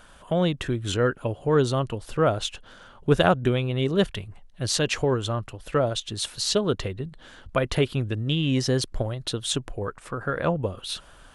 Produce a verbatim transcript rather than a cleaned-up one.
only to exert a horizontal thrust without doing any lifting, as such horizontal thrust is facilitated by taking the knees as points of support for her elbows.